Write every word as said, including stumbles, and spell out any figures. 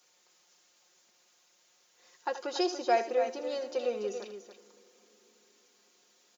отключи себя и переведи мне на телевизор